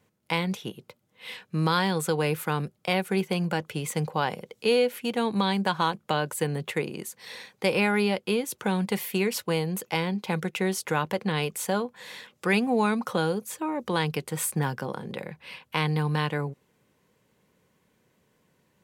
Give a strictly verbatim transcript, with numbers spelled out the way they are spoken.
and heat, miles away from everything but peace and quiet. If you don't mind the hot bugs in the trees, the area is prone to fierce winds and temperatures drop at night, so bring warm clothes or a blanket to snuggle under. And no matter